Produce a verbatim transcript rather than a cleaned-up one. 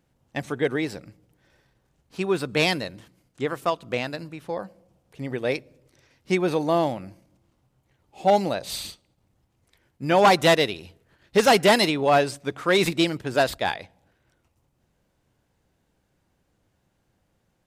and for good reason. He was abandoned. You ever felt abandoned before? Can you relate? He was alone, homeless, no identity. His identity was the crazy demon-possessed guy.